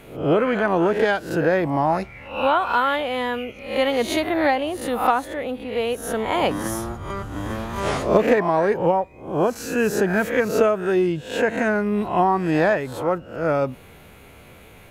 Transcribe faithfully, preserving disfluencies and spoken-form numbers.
What are we going to look at today, Molly? Well, I am getting a chicken ready to foster incubate some eggs. Okay, Molly. Well, what's the significance of the chicken on the eggs? What? Uh,